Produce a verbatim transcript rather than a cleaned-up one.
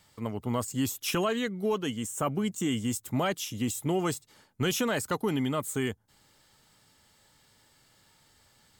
Вот у нас есть человек года, есть событие, есть матч, есть новость. Начиная с какой номинации?